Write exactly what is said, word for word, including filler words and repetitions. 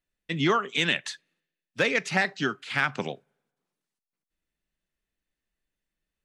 and you're in it. They attacked your capital.